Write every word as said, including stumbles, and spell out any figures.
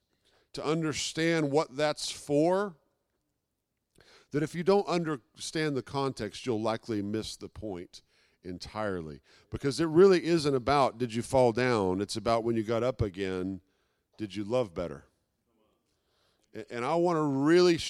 to understand what that's for, that if you don't understand the context, you'll likely miss the point entirely. Because it really isn't about, did you fall down? It's about when you got up again, did you love better? And I want to really